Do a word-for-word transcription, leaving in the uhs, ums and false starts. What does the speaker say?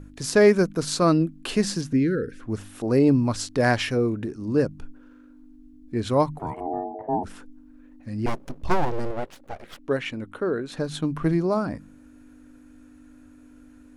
to say that the sun kisses the earth with flame-mustachioed lip is awkward, and yet the poem in which the expression occurs has some pretty lines.